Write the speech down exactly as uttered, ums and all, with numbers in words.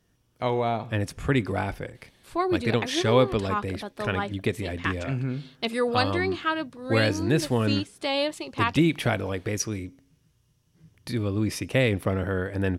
Oh, wow. And it's pretty graphic. Before we like do they don't really show it, but like they kind of, you get the idea. Mm-hmm. If you're wondering um, how to bring whereas in this the one, feast day of Saint Patrick. The Deep tried to like basically do a Louis C K in front of her and then